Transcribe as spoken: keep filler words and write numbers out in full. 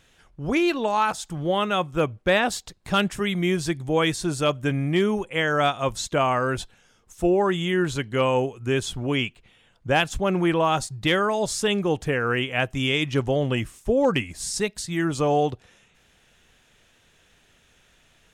We lost one of the best country music voices of the new era of stars four years ago this week. That's when we lost Daryle Singletary at the age of only forty-six years old.